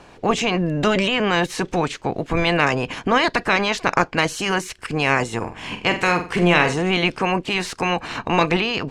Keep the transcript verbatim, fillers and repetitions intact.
очень длинную цепочку упоминаний. Но это, конечно, относилось к князю. Это князю великому киевскому могли